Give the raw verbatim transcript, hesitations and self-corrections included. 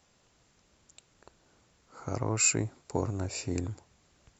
хороший порнофильм